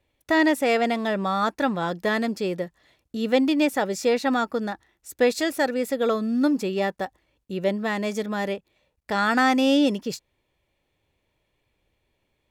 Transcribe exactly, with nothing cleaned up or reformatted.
അടിസ്ഥാന സേവനങ്ങൾ മാത്രം വാഗ്ദാനം ചെയ്ത് ഇവൻറിനെ സവിശേഷമാക്കുന്ന സ്പെഷ്യൽ സർവീസുകളൊന്നും ചെയ്യാത്ത ഇവൻറ് മാനേജർമാരെ കാണാനേ എനിക്ക് ഇഷ്